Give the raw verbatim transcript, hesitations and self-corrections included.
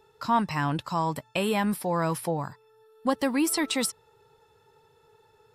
compound called A M four oh four. What the researchers